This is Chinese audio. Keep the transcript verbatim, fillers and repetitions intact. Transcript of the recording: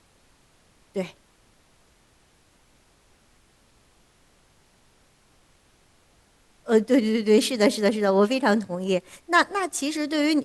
对。呃，对对对对，是的，是的，是的，我非常同意。那那其实对于